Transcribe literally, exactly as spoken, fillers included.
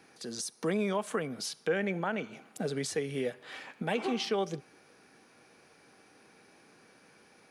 bringing offerings, burning money, as we see here, making sure that